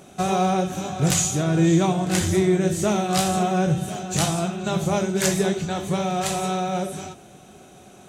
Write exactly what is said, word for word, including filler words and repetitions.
لشگریان خیره سر چند نفر به یک نفر